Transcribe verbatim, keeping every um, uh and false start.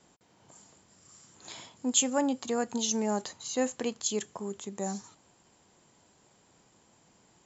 ничего не трет не жмет все в притирку у тебя